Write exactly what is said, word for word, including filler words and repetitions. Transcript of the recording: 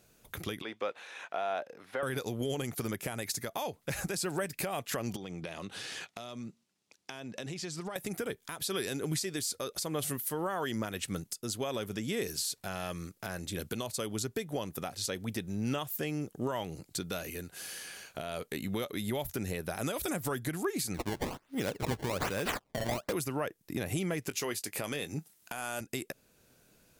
completely, but uh, very little warning for the mechanics to go, oh, there's a red car trundling down. Um, and and he says the right thing to do. Absolutely. And, and we see this uh, sometimes from Ferrari management as well over the years. Um, and, you know, Binotto was a big one for that, to say we did nothing wrong today. And uh, you, you often hear that. And they often have very good reason. You know, like I said, it was the right, you know, he made the choice to come in, and it,